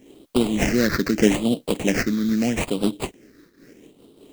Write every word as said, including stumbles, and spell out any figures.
Érigé à cette occasion est classé monument historique.